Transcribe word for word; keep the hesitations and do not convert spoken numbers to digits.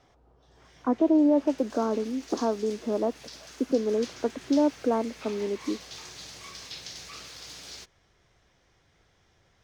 Other areas of the garden have been developed to simulate particular plant communities.